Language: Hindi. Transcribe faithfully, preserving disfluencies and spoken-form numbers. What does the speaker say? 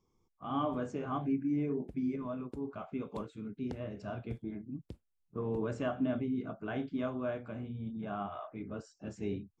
हाँ वैसे, हाँ बीबीए बीए वालों को काफ़ी अपॉर्चुनिटी है एचआर के फील्ड में। तो वैसे आपने अभी अप्लाई किया हुआ है कहीं, या अभी बस ऐसे ही?